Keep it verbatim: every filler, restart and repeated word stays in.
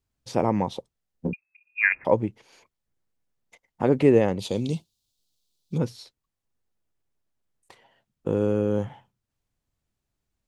بس العب مع صحابي، حاجه كده يعني، فاهمني؟ بس. أه